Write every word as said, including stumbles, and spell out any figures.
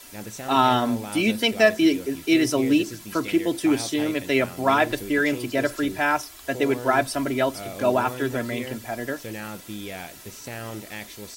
Now, the sound um, do you think that the, it is a leap for people to assume if they have bribed Ethereum to get a free pass, that they would bribe somebody else to go after their main competitor? So now the uh, the sound actual